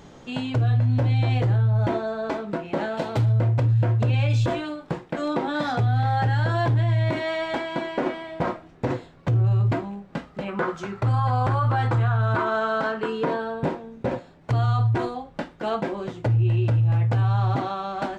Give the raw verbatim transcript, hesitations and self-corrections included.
जीवन मेरा मेरा यीशु तुम्हारा है। प्रभु ने मुझको बचा लिया, पापों का बोझ भी हटा